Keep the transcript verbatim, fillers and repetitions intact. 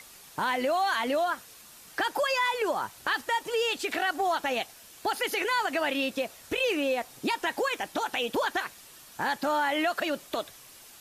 Алло, алло. Какое алло? Автоответчик работает. После сигнала говорите: привет, я такой-то, то-то и то-то. А то алёкают тут.